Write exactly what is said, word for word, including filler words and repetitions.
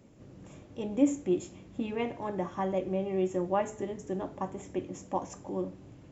in this speech he went on the highlight many reason why students do not participate in sports school